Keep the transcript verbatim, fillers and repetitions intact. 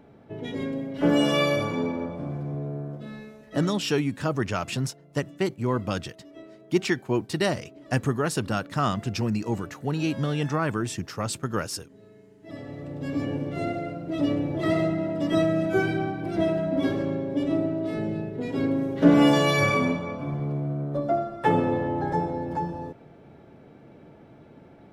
And they'll show you coverage options that fit your budget. Get your quote today at Progressive dot com to join the over twenty-eight million drivers who trust Progressive.